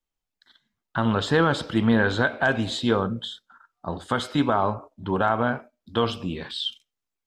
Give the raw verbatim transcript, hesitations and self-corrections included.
En les seves primeres edicions, el festival durava dos dies.